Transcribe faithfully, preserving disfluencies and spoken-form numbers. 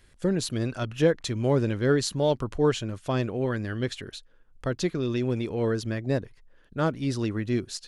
Furnacemen object to more than a very small proportion of fine ore in their mixtures, particularly when the ore is magnetic, not easily reduced.